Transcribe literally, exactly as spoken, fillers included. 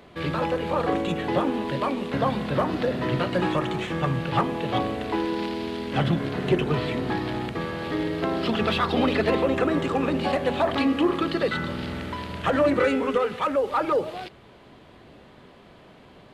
Ribaltali forti, pampe, pampe, pampe, pampe, ribaltali forti, pampe, pampe, pampe. Laggiù, dietro quel fiume. Shukri Pasha comunica telefonicamente con ventisette forti in turco e tedesco. Allo Ibrahim Rudolf, allo, allo!